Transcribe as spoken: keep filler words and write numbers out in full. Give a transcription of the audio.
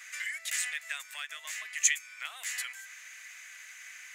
Büyük hizmetten faydalanmak için ne yaptım?